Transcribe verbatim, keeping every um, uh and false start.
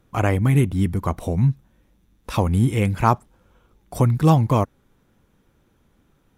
อะไรไม่ได้ดีไปกว่าผมเท่านี้เองครับคนกล้องก็